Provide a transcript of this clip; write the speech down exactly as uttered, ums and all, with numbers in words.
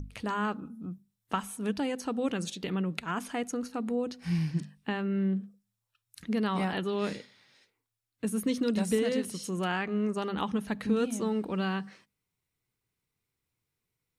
klar, was wird da jetzt verboten? Also steht ja immer nur Gasheizungsverbot. ähm, genau, ja. also es ist nicht nur die das Bild sozusagen, sondern auch eine Verkürzung nee. oder